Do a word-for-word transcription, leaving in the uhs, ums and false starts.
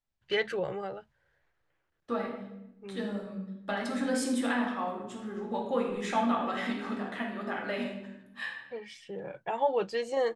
别琢磨了。对，嗯，嗯，本来就是个兴趣爱好，就是如果过于烧脑了，有点儿看着有点儿累。确实。然后我最近